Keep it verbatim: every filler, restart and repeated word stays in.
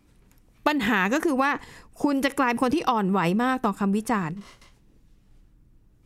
ปัญหาก็คือว่าคุณจะกลายเป็นคนที่อ่อนไหวมากต่อคำวิจารณ์